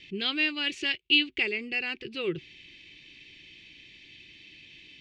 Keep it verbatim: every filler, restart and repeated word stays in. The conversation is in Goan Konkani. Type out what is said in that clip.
नवें वर्स ईव कॅलेंडरांत जोड